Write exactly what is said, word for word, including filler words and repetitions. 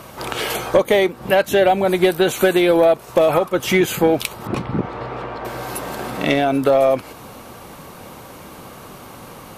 Okay, that's it. I'm going to get this video up. I uh, hope it's useful. And uh,